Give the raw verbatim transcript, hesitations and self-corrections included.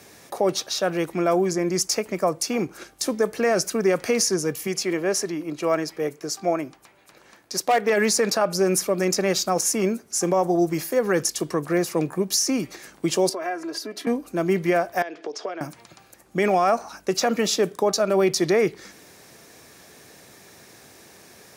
Coach Shadrack Mulawuze and his technical team took the players through their paces at Wits University in Johannesburg this morning. Despite their recent absence from the international scene, Zimbabwe will be favourites to progress from Group C, which also has Lesotho, Namibia and Botswana. Meanwhile, the championship got underway today